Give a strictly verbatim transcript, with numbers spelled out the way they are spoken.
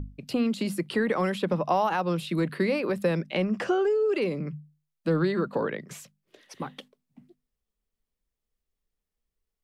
eighteen, she secured ownership of all albums she would create with them, including the re-recordings. Smart.